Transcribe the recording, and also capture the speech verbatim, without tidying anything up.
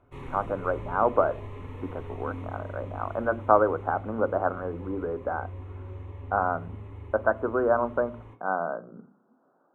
content right now, but because we're working on it right now. And that's probably what's happening, but they haven't really relayed that um, effectively, I don't think. Um,